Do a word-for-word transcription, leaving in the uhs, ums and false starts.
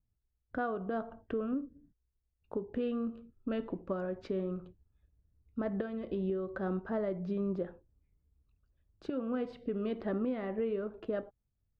ka odok tung kuping me kuporoceng ma donyo i yo Kampala-Jinja ci ungwec pi mita mia aryo ki